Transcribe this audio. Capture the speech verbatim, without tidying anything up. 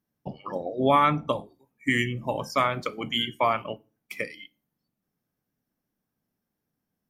銅鑼灣道勸學生早啲返屋企